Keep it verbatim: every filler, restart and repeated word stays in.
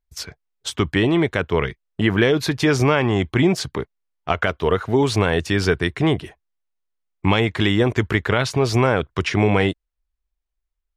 ступенями которой являются те знания и принципы, о которых вы узнаете из этой книги. Мои клиенты прекрасно знают, почему мои